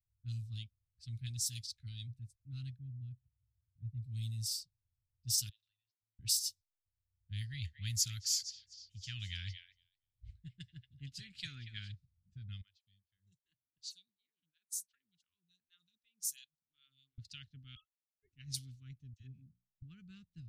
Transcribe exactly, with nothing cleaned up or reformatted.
of like some kind of sex crime. That's not a good look. I think Wayne is decidedly first. I agree. Wayne sucks. He killed a guy. He did kill a guy. To not much fanfare. So yeah, that's pretty much all that. Now that being said, uh, we've talked about guys we've liked that didn't. What about the